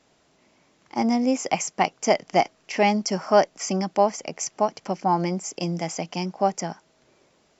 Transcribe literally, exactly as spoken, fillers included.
analysts expected that trend to hurt Singapore's export performance in the second quarter